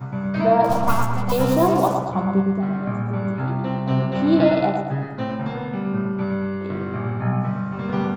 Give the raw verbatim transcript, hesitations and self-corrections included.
The translation was completed yesterday. P A S